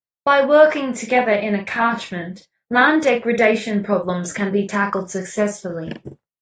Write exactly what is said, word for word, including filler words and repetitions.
By working together in a catchment, land degradation problems can be tackled successfully.